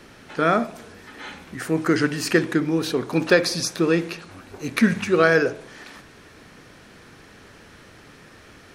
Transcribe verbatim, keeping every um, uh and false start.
Il faut que je dise quelques mots sur le contexte historique et culturel